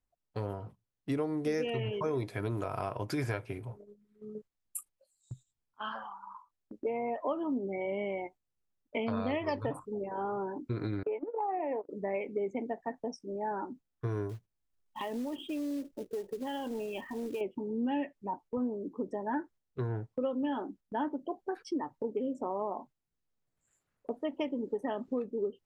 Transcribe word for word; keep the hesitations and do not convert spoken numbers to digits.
어, 이런 게 좀 이게, 허용이 되는가? 어떻게 생각해, 이거? 음, 아, 이게 어렵네. 아, 옛날 그런가? 같았으면, 응, 응, 옛날 내, 내 생각 같았으면, 응, 잘못인, 그, 그 사람이 한 게 정말 나쁜 거잖아? 응, 그러면 나도 똑같이 나쁘게 해서 어떻게든 그 사람 보여주고